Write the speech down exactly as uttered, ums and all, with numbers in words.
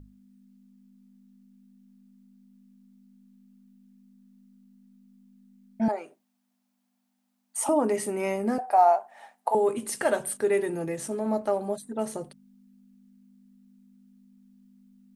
はい。そうですね。なんか、こう、一から作れるので、そのまた面白さと